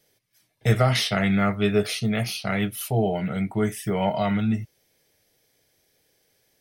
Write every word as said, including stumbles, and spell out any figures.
Efallai na fydd y llinellau ffôn yn gweithio am ynni.